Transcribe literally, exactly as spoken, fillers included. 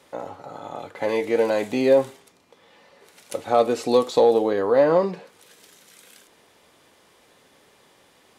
uh, kind of get an idea of how this looks all the way around.